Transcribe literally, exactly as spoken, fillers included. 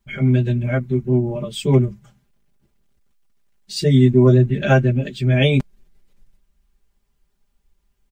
محمدا عبده ورسوله سيد ولد آدم أجمعين.